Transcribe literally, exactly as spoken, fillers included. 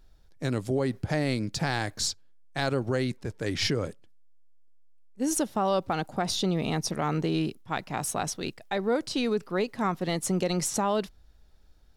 and avoid paying tax at a rate that they should. This is a follow-up on a question you answered on the podcast last week. I wrote to you with great confidence in getting solid